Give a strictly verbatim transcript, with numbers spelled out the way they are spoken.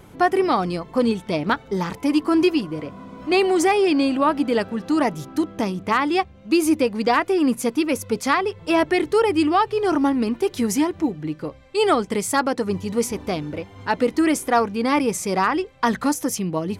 Patrimonio con il tema L'arte di condividere. Nei musei e nei luoghi della cultura di tutta Italia, visite guidate, iniziative speciali e aperture di luoghi normalmente chiusi al pubblico. Inoltre sabato ventidue settembre, aperture straordinarie serali al costo simbolico